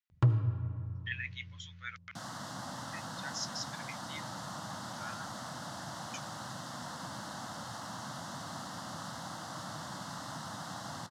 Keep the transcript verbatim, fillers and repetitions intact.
El equipo superó el chasis permitido cada ocho.